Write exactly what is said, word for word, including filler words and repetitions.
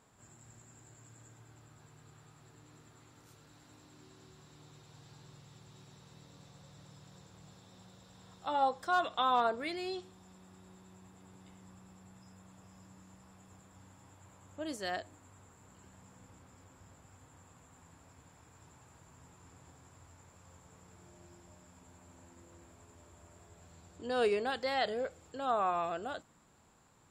Oh, come on, really? What is that? No, you're not dead. No, not